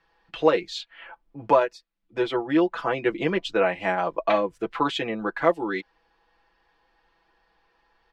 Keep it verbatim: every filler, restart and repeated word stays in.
place. But there's a real kind of image that I have of the person in recovery